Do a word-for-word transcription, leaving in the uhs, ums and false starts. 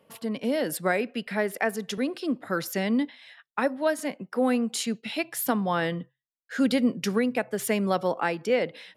Often is, right? Because as a drinking person, I wasn't going to pick someone who didn't drink at the same level I did.